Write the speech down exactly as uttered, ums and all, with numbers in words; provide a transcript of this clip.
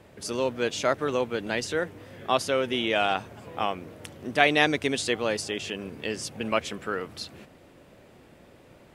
It's a little bit sharper, a little bit nicer. Also, the uh, um, dynamic image stabilization has been much improved.